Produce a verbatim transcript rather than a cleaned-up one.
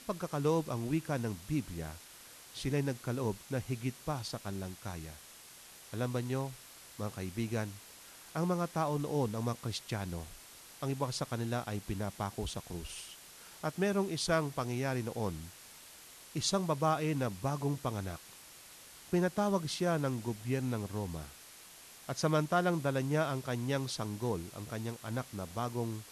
pagkakaloob ang wika ng Biblia, sila'y nagkaloob na higit pa sa kanilang kaya. Alam ba nyo, mga kaibigan, ang mga tao noon, ang mga Kristiyano, ang iba sa kanila ay pinapako sa krus. At merong isang pangyayari noon, isang babae na bagong panganak. Pinatawag siya ng gobyerno ng Roma. At samantalang dala niya ang kanyang sanggol, ang kanyang anak na bagong